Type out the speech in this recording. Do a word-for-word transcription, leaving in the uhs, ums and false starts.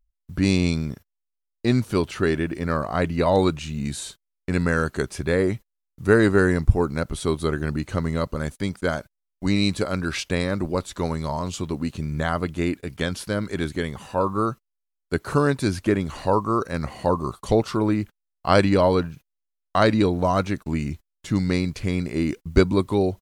being infiltrated in our ideologies in America today. Very, very important episodes that are going to be coming up, and I think that we need to understand what's going on so that we can navigate against them. It is getting harder. The current is getting harder and harder culturally, ideolog- ideologically, to maintain a biblical